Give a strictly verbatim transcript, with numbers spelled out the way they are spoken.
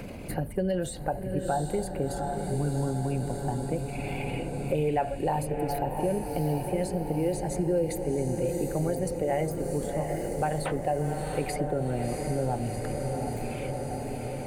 satisfacción de los participantes, que es muy, muy, muy importante. Eh, la, la satisfacción en ediciones anteriores ha sido excelente y, como es de esperar, este curso va a resultar un éxito nuevo, nuevamente.